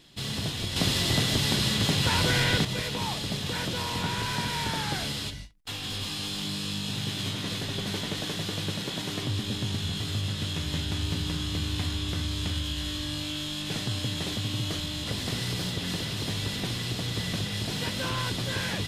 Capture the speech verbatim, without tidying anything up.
Get